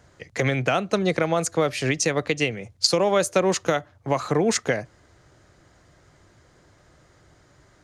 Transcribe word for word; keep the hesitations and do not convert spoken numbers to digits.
комендантом некроманского общежития в академии. Суровая старушка Вахрушка